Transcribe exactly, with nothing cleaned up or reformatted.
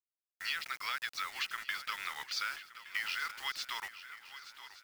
Нежно гладит за ушком бездомного пса и жертвует сто рублей.